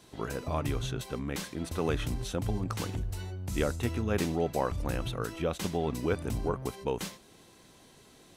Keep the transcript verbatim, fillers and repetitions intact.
overhead audio system makes installation simple and clean. The articulating roll bar clamps are adjustable in width and work with both